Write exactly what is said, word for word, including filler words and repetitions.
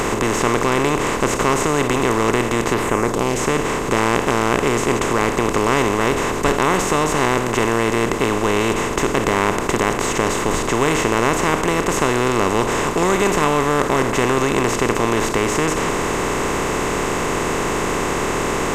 in the stomach lining that's constantly being eroded due to stomach acid that uh, is interacting with the lining, right? But our cells have generated a way to adapt to that stressful situation. Now that's happening at the cellular level. Organs, however, are generally in a state of homeostasis.